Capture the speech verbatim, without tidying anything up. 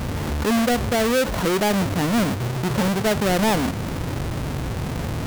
응답자의 절반 이상은 이 정부가 제안한